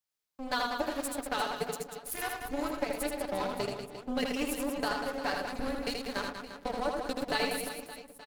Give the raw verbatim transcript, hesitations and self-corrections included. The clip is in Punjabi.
ਨਾਮਵਰ ਹਸਪਤਾਲ ਵਿੱਚ ਸਿਰਫ ਹੋਰ ਪੈਸੇ ਕਮਾਉਣ ਲਈ ਮਰੀਜ਼ ਨੂੰ ਦਾਖਲ ਕਰਦੇ ਹੋਏ ਦੇਖਣਾ ਬਹੁਤ ਦੁਖਦਾਈ ਸੀ।